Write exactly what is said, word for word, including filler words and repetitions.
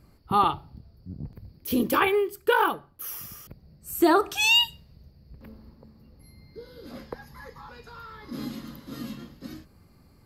Ha! Teen Titans, go! Selkie?